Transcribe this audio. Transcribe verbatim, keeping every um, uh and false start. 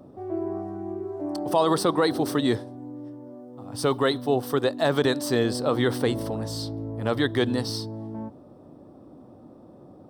Well, Father, we're so grateful for you. Uh, so grateful for the evidences of your faithfulness and of your goodness.